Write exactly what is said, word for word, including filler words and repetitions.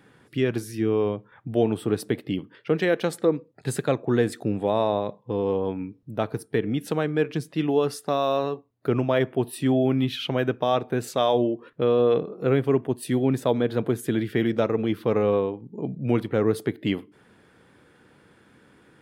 pierzi uh, bonusul respectiv. Și atunci e această, trebuie să calculezi cumva uh, dacă îți permiți să mai mergi în stilul ăsta, că nu mai ai poțiuni și așa mai departe, sau uh, rămâi fără poțiuni, sau mergi înapoi să ți le referi, dar rămâi fără multiplayerul respectiv.